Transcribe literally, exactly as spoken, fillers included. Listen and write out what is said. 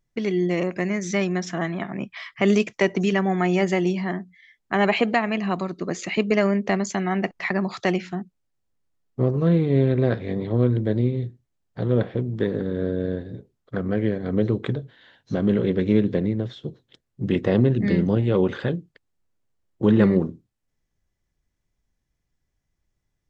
للبنات ازاي مثلا يعني؟ هل ليك تتبيلة مميزة ليها؟ انا بحب اعملها برضو، بس احب لو انت مثلا عندك حاجة مختلفة. والله لا، يعني هو البانيه انا بحب آه، لما اجي اعمله كده بعمله ايه، بجيب البانيه نفسه بيتعمل امم. بالميه والخل امم. والليمون.